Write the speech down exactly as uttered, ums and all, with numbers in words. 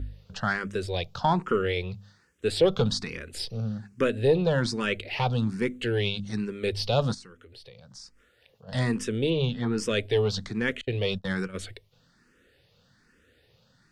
Triumph is like conquering the circumstance. Mm-hmm. But then there's like having victory in the midst of a circumstance. Right. And to me, it was like there was a connection made there that I was like,